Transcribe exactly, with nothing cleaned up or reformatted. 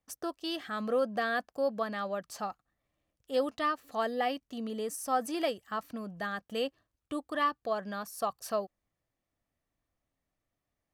जस्तो कि हाम्रो दाँतको बनावट छ, एउटा फललाई तिमीले सजिलै आफ्नो दाँतले टुक्रा पर्न सक्छौ।